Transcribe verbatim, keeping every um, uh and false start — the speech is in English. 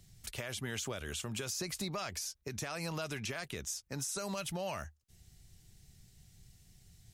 Cashmere sweaters from just sixty bucks, Italian leather jackets, and so much more.